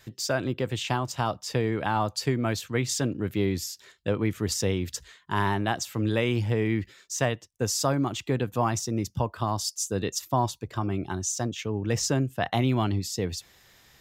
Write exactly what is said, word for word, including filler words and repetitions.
I'd certainly give a shout out to our two most recent reviews that we've received. And that's from Lee, who said, there's so much good advice in these podcasts that it's fast becoming an essential listen for anyone who's serious